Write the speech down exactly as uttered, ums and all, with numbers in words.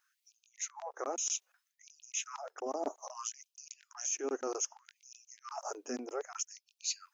En segon cas, deixar clar la posició de cadascun i donar a entendre que està iniciant.